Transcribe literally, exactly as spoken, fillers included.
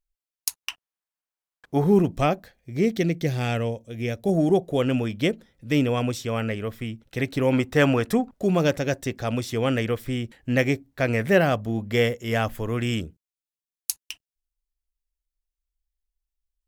Uhuru Park gĩkĩ nĩ kĩharo gĩa kũhurũkwo nĩ mũingĩ thĩinĩ wa mũciĩ wa Nairobi. Kĩrĩ kilomita ĩmwe tu kuma gatagatĩ ka mũciĩ wa Nairobi na gĩkang'ethera mbunge ya bũrũri.